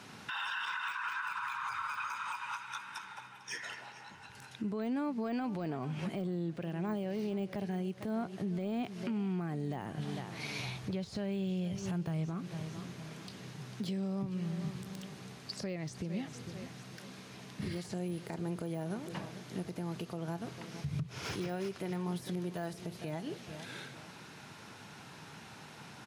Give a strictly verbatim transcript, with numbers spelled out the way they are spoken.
Bueno, bueno, bueno, el programa de hoy viene cargadito de maldad. Yo soy Santa Eva. Yo soy Anestimia. Y yo soy Carmen Collado, lo que tengo aquí colgado. Y hoy tenemos un invitado especial.